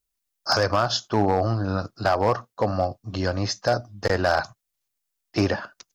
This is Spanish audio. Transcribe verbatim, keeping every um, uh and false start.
Además tuvo un labor como guionista de la tira.